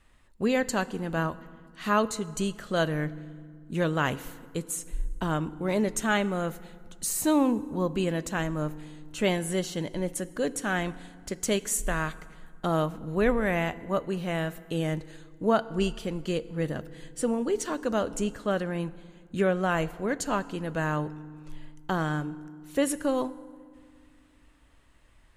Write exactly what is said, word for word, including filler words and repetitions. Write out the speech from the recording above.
We are talking about how to declutter your life. It's um, we're in a time of, soon we'll be in a time of transition, and it's a good time to take stock of where we're at, what we have, and what we can get rid of. So when we talk about decluttering your life, we're talking about um, physical,